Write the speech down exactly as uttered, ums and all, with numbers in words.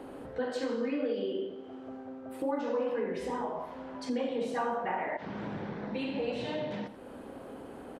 but to really forge a way for yourself, to make yourself better. Be patient.